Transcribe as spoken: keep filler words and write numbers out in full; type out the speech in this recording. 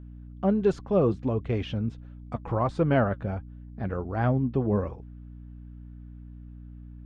undisclosed locations across America and around the world.